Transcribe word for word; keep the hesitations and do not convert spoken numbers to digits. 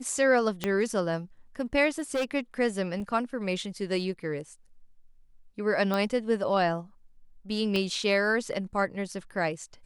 Cyril of Jerusalem compares the sacred chrism and confirmation to the Eucharist. You were anointed with oil, being made sharers and partners of Christ.